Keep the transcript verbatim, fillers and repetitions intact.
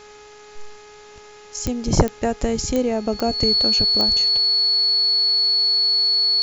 семьдесят пятая серия богатые тоже плачут